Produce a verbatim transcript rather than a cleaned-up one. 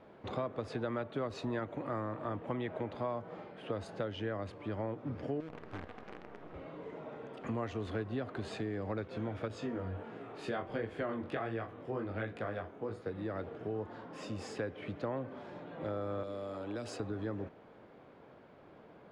Passer d'amateur à signer un, un, un premier contrat, soit stagiaire, aspirant ou pro, moi j'oserais dire que c'est relativement facile. C'est après faire une carrière pro, une réelle carrière pro, c'est-à-dire être pro six, sept, huit ans, euh, là ça devient beaucoup.